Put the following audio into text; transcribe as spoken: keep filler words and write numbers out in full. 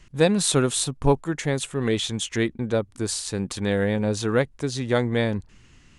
Then a sort of sepulchre transformation straightened up this centenarian as erect as a young man.